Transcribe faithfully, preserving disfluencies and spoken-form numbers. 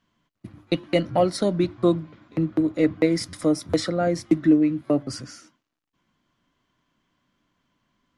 It can also be cooked into a paste for specialized gluing purposes.